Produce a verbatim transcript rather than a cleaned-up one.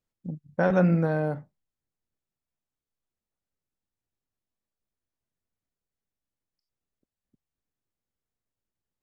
فعلا. آه،